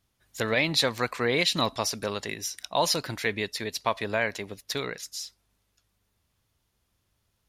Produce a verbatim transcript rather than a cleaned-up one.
The range of recreational possibilities also contribute to its popularity with tourists.